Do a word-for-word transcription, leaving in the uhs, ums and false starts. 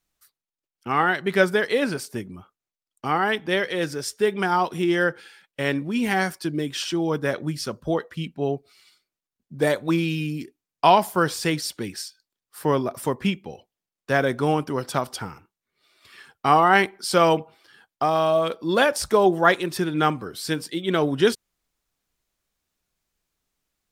All right, because there is a stigma. All right, there is a stigma out here, and we have to make sure that we support people, that we offer safe space for, for people that are going through a tough time. All right, so uh, let's go right into the numbers, since, you know, just